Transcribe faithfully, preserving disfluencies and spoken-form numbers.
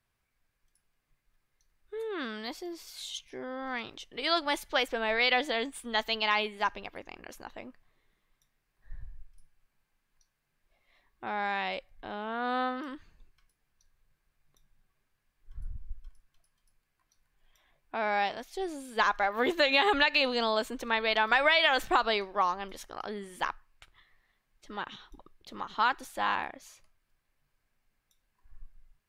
Hmm, this is strange. You look misplaced, but my radar says nothing, and I'm zapping everything. There's nothing. Alright, um... Alright, let's just zap everything. I'm not even gonna listen to my radar. My radar is probably wrong. I'm just gonna zap to my to my heart desires.